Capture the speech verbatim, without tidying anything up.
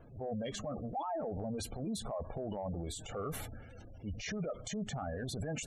Bull Mix went wild when his police car pulled onto his turf. He chewed up two tires, eventually